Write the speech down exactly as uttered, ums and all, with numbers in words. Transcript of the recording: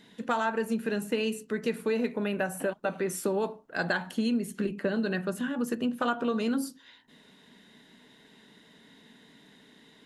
de palavras em francês, porque foi a recomendação da pessoa daqui me explicando, né? Falou assim, ah, você tem que falar pelo menos